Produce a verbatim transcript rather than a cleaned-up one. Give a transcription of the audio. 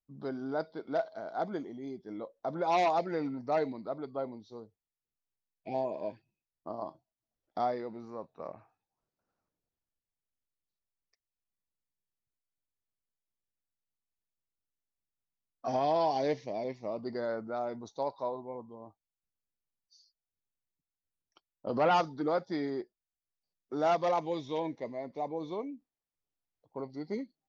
باللات لا قبل الاليت اللي هو- قبل اه قبل الدايموند قبل الدايموند سوري. اه اه اه ايوه بالظبط اه. اه عارفها عارفها آه، دي جا- ده مستوى قوي برضه. آه. بلعب دلوقتي. لا بلعب وور زون كمان، بتلعب وور زون؟ كول اوف ديوتي.